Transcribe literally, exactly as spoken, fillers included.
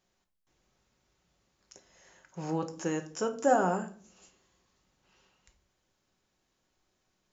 вот это да